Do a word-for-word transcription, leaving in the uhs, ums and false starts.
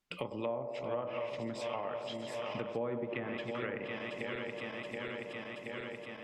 of love rushed from his heart. The boy began to pray.